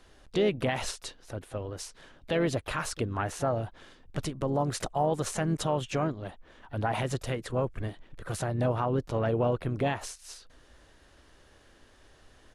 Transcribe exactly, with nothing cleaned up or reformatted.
"Dear guest," said Pholus, "there is a cask in my cellar, but it belongs to all the centaurs jointly, and I hesitate to open it because I know how little they welcome guests."